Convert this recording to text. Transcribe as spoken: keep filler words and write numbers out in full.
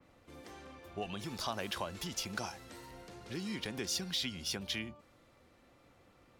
我们用它来传递情感，人与人的相识与相知。